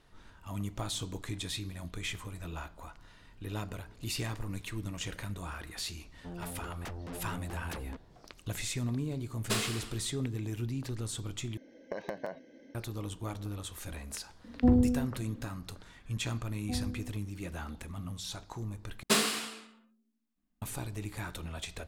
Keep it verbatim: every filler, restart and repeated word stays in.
A ogni passo boccheggia simile a un pesce fuori dall'acqua. Le labbra gli si aprono e chiudono cercando aria, sì, ha fame, fame d'aria. La fisionomia gli conferisce l'espressione dell'erudito dal sopracciglio dallo sguardo della sofferenza. Di tanto in tanto inciampa nei San Pietrini di Via Dante, ma non sa come e perché. Un affare delicato nella città